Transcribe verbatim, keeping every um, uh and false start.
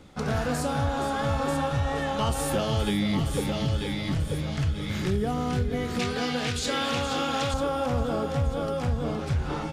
مستانی خیال میکنم امشب